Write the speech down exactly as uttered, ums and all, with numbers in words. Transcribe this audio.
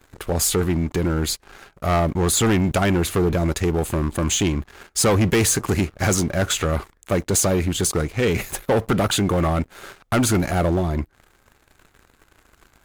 while serving dinners, um, or serving diners further down the table from, from Sheen. So he basically, as an extra, like decided he was just like, hey, the whole production going on, I'm just going to add a line.